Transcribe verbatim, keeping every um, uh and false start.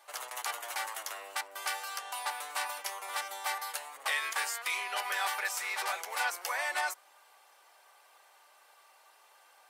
El destino me ha ofrecido algunas buenas